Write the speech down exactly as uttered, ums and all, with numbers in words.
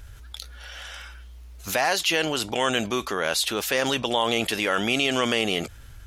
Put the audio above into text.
Vazgen was born in Bucharest to a family belonging to the Armenian-Romanian